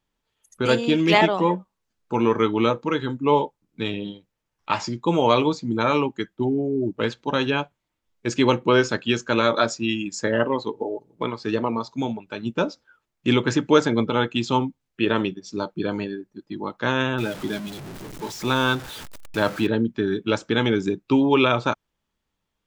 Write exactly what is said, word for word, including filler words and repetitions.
Pero aquí Sí, en claro. México, por lo regular, por ejemplo, eh, así como algo similar a lo que tú ves por allá, es que igual puedes aquí escalar así cerros o, o, bueno, se llama más como montañitas. Y lo que sí puedes encontrar aquí son pirámides, la pirámide de Teotihuacán, la pirámide de Tepoztlán, la pirámide de- las pirámides de Tula, o sea,